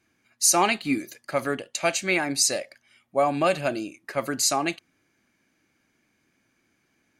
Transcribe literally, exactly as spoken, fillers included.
Sonic Youth covered "Touch Me I'm Sick", while Mudhoney covered "Sonic